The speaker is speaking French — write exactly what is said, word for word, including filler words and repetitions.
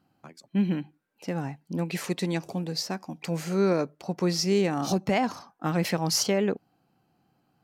par exemple. Mmh. C'est vrai. Donc, il faut tenir compte de ça quand on veut euh, proposer un repère, un référentiel